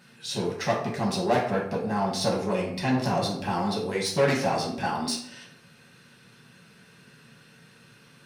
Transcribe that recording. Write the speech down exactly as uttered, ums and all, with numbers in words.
So a truck becomes electric, but now instead of weighing ten thousand pounds, it weighs thirty thousand pounds.